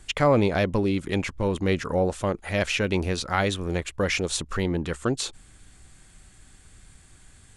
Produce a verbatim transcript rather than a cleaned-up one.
Colony, I believe, interposed Major Oliphant, half shutting his eyes with an expression of supreme indifference.